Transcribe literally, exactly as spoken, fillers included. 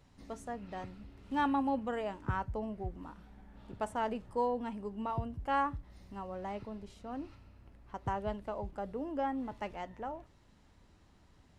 Pasagdan nga mamobre ang atong gugma. Ipasalig ko nga higugmaon ka nga walay kondisyon, hatagan ka og kadunggan matag adlaw.